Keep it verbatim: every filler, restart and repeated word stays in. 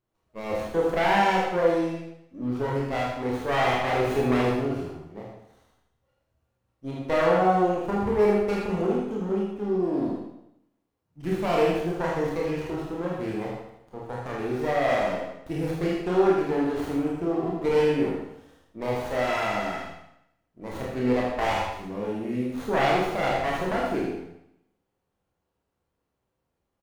ficou fraco, aí os resultados começaram a aparecer mais no jogo, né? Então, foi um primeiro tempo muito, muito diferente do Fortaleza que a gente costuma ver, né? O Fortaleza que respeitou, digamos assim, muito o Grêmio nessa, nessa primeira parte, né? E Soares tá, passou daqui.